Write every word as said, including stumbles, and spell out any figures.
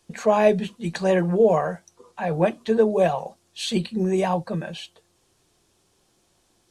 The tribes declared war. I went to the well, seeking the alchemist.